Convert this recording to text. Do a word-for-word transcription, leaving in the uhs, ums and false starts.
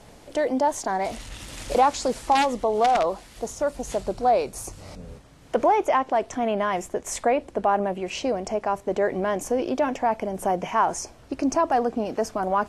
dirt and dust on it, it actually falls below the surface of the blades. The blades act like tiny knives that scrape the bottom of your shoe and take off the dirt and mud so that you don't track it inside the house. You can tell by looking at this one walking